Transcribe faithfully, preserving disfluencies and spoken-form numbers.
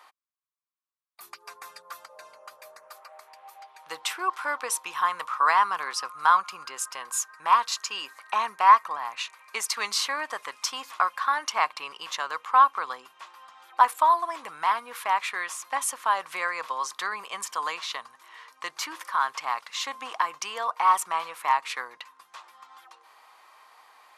The true purpose behind the parameters of mounting distance, match teeth, and backlash is to ensure that the teeth are contacting each other properly. By following the manufacturer's specified variables during installation, the tooth contact should be ideal as manufactured.